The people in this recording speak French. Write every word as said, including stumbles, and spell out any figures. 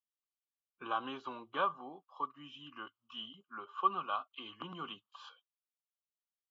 La maison Gaveau produisit le di, le phonolat et l'uniolite.